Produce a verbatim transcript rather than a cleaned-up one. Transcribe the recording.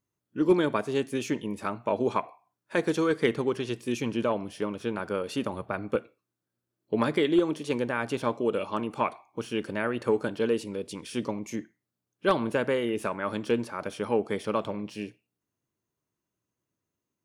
如果没有把这些资讯隐藏保护好，骇客就会可以透过这些资讯知道我们使用的是哪个系统和版本。我们还可以利用之前跟大家介绍过的 Honeypot 或是 Canary Token 这类型的警示工具，让我们在被扫描和侦查的时候可以收到通知。